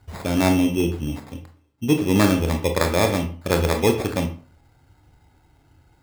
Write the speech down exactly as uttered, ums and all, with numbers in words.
профессиональной деятельности, быть за менеджером по продажам, разработчиком.